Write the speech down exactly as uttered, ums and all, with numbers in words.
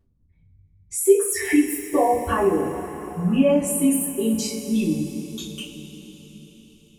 Six feet tall pylon wear six inch heel.